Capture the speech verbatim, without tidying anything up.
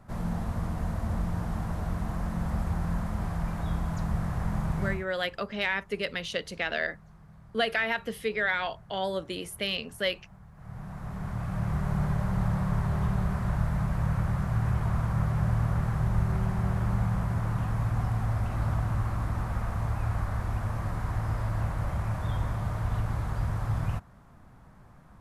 Where you were like, okay, I have to get my shit together. Like, I have to figure out all of these things. Like,